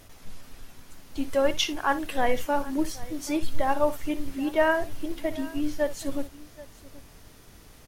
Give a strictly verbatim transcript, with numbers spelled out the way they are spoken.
Die deutschen Angreifer mussten sich daraufhin wieder hinter die Isar zurück.